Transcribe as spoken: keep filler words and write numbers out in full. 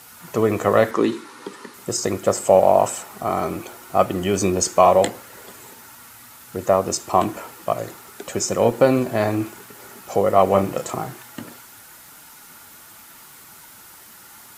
doing correctly, this thing just fall off. And I've been using this bottle without this pump, by twist it open and pull it out one at a time.